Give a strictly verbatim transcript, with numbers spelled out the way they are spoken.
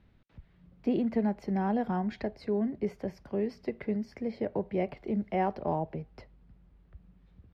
Die Internationale Raumstation ist das größte künstliche Objekt im Erdorbit.